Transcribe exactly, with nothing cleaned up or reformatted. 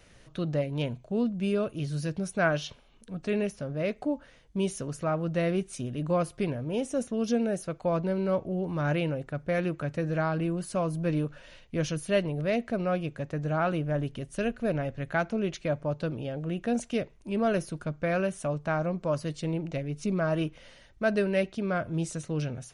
Tu da je njen kult bio izuzetno snažan. U trinaestom veku misa u slavu Devici ili Gospina misa služena je svakodnevno u Marijinoj kapeli u katedrali u Salisburyu. Još od srednjeg veka mnoge katedrale i velike crkve, najpre katoličke, a potom i anglikanske, imale su kapele sa oltarom posvećenim Devici Mariji, mada je u nekima misa služena